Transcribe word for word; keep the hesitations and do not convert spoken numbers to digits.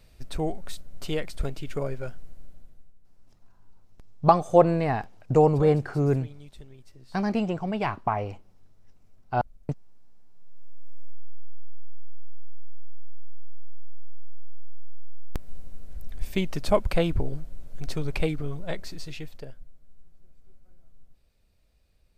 the Torx ที เอ็กซ์ ยี่สิบ driver บางคนเนี่ยโดนเวรคืนทั้งๆที่จริงๆเขาไม่อยากไปFeed the top cable until the cable exits the shifter.